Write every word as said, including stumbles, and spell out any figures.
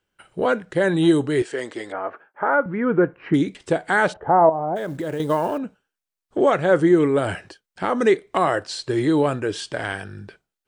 What can you be thinking of? Have you the cheek to ask how I am getting on? What have you learnt? How many arts do you understand?